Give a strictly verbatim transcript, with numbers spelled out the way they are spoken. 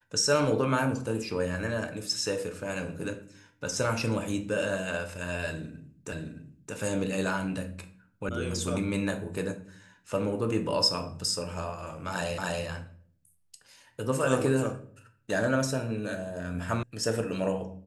بس انا الموضوع معايا مختلف شويه، يعني انا نفسي اسافر فعلا وكده. بس انا عشان وحيد بقى، فانت فاهم العيله عندك ايوه والمسؤولين فاهم. منك وكده. فالموضوع بيبقى اصعب بالصراحه معايا معايا يعني. اضافه الى فاهمك كده، فاهم. يعني انا مثلا آه، محمد مسافر الامارات.